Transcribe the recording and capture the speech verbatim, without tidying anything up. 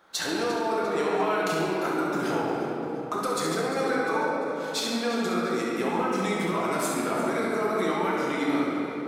작년에 연말 기분 안 났고요. 그렇다고 재작년에 또 십 년 전에 연말 분위기 별로 안 났습니다. 내가 생각하는 연말 분위기는